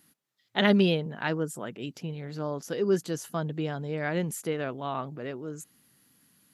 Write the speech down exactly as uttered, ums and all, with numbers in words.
And I mean, I was, like, eighteen years old, so it was just fun to be on the air. I didn't stay there long, but it was